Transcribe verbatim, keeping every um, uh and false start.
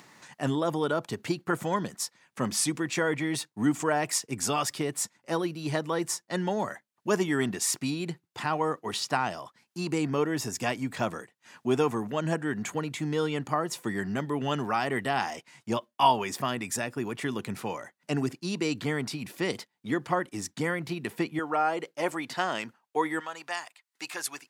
and level it up to peak performance from superchargers, roof racks, exhaust kits, L E D headlights, and more. Whether you're into speed, power, or style, eBay Motors has got you covered. With over one hundred twenty-two million parts for your number one ride or die, you'll always find exactly what you're looking for. And with eBay Guaranteed Fit, your part is guaranteed to fit your ride every time or your money back. Because with